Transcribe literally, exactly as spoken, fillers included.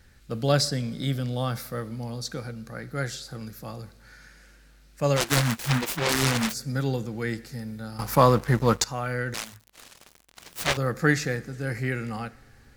the blessing, even life forevermore. Let's go ahead and pray. Gracious Heavenly Father. Father, again, we come before you in the middle of the week, and uh, Father, people are tired. Father, I appreciate that they're here tonight